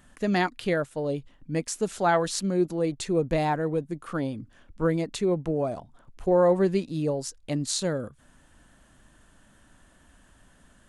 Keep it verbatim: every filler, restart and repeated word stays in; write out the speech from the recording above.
them out carefully. Mix the flour smoothly to a batter with the cream. Bring it to a boil. Pour over the eels and serve.